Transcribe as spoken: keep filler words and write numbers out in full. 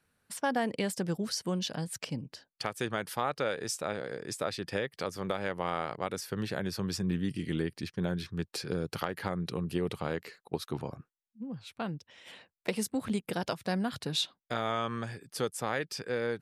Was war dein erster Berufswunsch als Kind? Tatsächlich, mein Vater ist, ist Architekt, also von daher war, war das für mich eigentlich so ein bisschen in die Wiege gelegt. Ich bin eigentlich mit äh, Dreikant und Geodreieck groß geworden. Oh, spannend. Welches Buch liegt gerade auf deinem Nachttisch? Ähm, zurzeit äh,